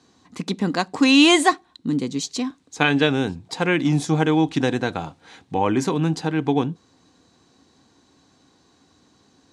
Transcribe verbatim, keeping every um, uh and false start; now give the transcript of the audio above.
듣기평가 퀴즈 문제 주시죠. 사연자는 차를 인수하려고 기다리다가 멀리서 오는 차를 보곤